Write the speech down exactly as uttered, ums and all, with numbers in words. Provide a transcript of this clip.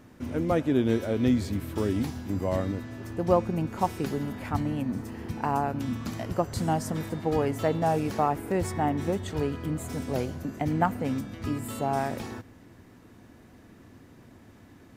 And make it an, an easy, free environment. The welcoming coffee when you come in, um, got to know some of the boys. They know you by first name virtually instantly, and nothing is uh,